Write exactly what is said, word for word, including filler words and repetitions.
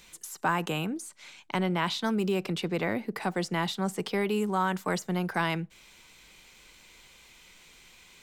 Spy Games, and a national media contributor who covers national security, law enforcement, and crime.